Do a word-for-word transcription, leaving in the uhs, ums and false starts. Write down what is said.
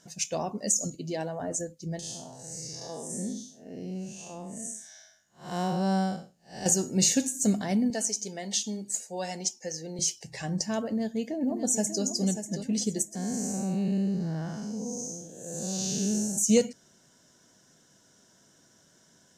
verstorben ist und idealerweise die Menschen... Also mich schützt zum einen, dass ich die Menschen vorher nicht persönlich gekannt habe in der Regel. Ne? Das heißt, du hast so eine natürliche Distanz.